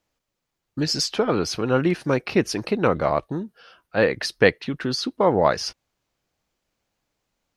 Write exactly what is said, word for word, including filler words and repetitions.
Missus Travis, when I leave my kids in kindergarten, I expect you to supervise.